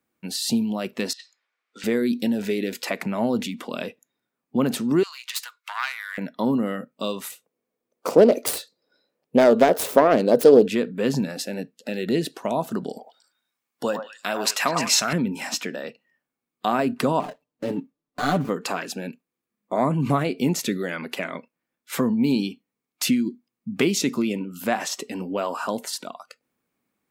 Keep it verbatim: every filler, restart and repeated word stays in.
seem like this very innovative technology play when it's really just a buyer and owner of clinics. Now, that's fine. That's a legit business, and it and it is profitable. But I was telling Simon yesterday, I got an advertisement on my Instagram account for me to basically invest in Well Health stock.